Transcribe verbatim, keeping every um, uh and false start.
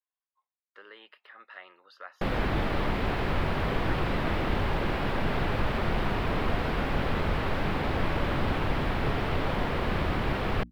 The League campaign was less